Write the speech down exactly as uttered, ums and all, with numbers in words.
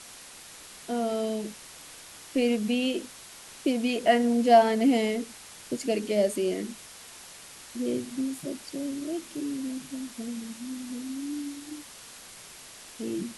अ, फिर भी फिर भी अनजान है, कुछ करके ऐसे है। ये भी सच है लेकिन